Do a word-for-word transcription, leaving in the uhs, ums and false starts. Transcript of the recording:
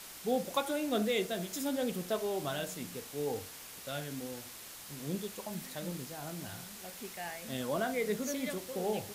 뭐 복합적인 건데 일단 위치 선정이 좋다고 말할 수 있겠고, 그 다음에 뭐 운도 조금 작용되지 않았나. 럭키가이. 네, 워낙에 이제 흐름이 좋고